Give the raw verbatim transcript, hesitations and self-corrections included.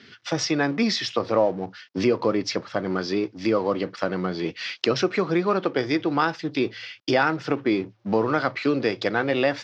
θα συναντήσει στο δρόμο δύο κορίτσια που θα είναι μαζί, δύο αγόρια που θα είναι μαζί. Και όσο πιο γρήγορα το παιδί του μάθει ότι οι άνθρωποι μπορούν να αγαπιούνται και να είναι ελεύθεροι